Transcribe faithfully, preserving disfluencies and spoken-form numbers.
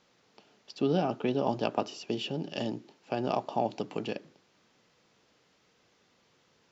students are graded on their participation and final outcome of the project